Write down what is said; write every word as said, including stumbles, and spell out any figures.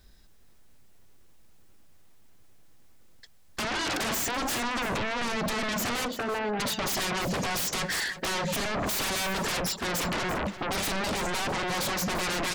Aslında tam da ünlü olduğu mesele filmin baş başarıydı da işte film senerini tartışmıyoruz. Bu filmi izler ondan sonrasında beraber